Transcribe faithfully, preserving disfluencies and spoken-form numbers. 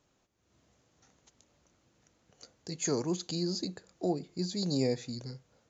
ты че русский язык ой извини афина